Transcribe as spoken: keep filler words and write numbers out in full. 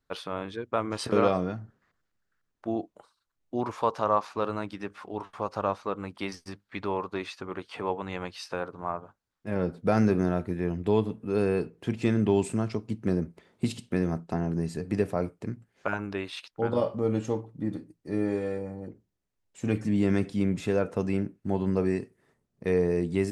önce. Ben Söyle mesela abi. bu Urfa taraflarına gidip Urfa taraflarını gezip bir de orada işte böyle kebabını yemek isterdim abi. Evet, ben de merak ediyorum. Doğu, e, Türkiye'nin doğusuna çok gitmedim. Hiç gitmedim hatta neredeyse. Bir defa gittim. Ben de hiç O gitmedim. da böyle çok bir e, sürekli bir yemek yiyeyim, bir şeyler tadayım modunda bir e, gezi